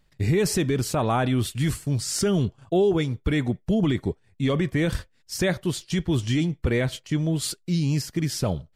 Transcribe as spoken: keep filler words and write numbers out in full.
receber salários de função ou emprego público e obter certos tipos de empréstimos e inscrição.